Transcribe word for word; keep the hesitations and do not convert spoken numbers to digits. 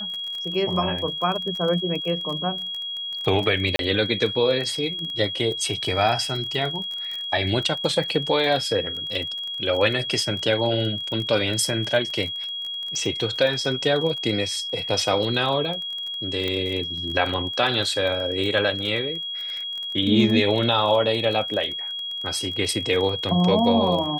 Si quieres, vamos Vale. por partes, a ver si me quieres contar. Súper, mira, yo lo que te puedo decir, ya que si es que vas a Santiago, hay muchas cosas que puedes hacer. Eh, lo bueno es que Santiago es un punto bien central que si tú estás en Santiago, tienes, estás a una hora de la montaña, o sea, de ir a la nieve, y Ujú. de una hora ir a la playa. Así que si te gusta un poco Oh.